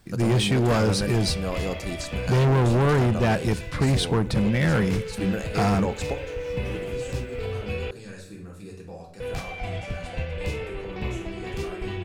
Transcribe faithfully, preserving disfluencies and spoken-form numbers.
The issue was is they were worried that if priests were to marry, um,